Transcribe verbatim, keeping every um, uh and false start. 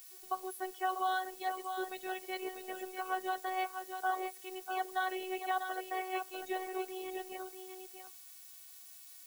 बहुसंख्या कहा जाता है इसकी नीति अपना रही है क्या है कि जरूरी है